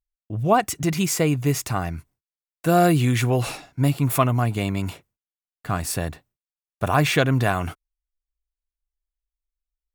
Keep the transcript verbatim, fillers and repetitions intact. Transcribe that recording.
What did he say this time? The usual, making fun of my gaming, Kai said, but I shut him down.